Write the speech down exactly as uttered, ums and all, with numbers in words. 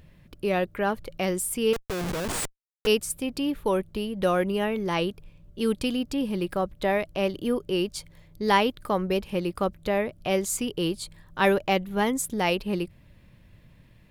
aircraft LCA Kursk এইচটিটি forty Dornier light utility helicopter LUH light combat helicopter LCH আৰু advanced light helicopter